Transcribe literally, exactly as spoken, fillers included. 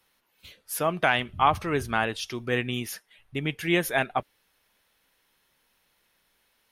Some time after his marriage to Berenice, Demetrius and Apollo